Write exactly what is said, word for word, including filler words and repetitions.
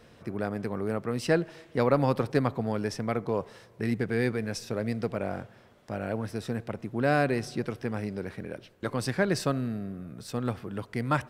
particularmente con el gobierno provincial, y abordamos otros temas como el desembarco del I P P B en asesoramiento para, para algunas situaciones particulares y otros temas de índole general. Los concejales son, son los, los que más